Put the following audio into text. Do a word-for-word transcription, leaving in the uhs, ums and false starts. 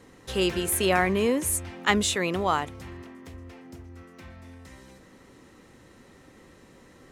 K V C R News, I'm Shireen Awad.